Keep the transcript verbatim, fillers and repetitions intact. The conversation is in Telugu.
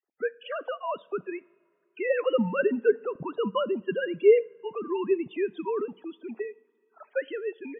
ప్రఖ్యాత ఆసుపత్రి కేవలం మరింత డబ్బు సంపాదించడానికి ఒక రోగిని చేర్చుకోవడం చూస్తుంటే భయం వేసింది.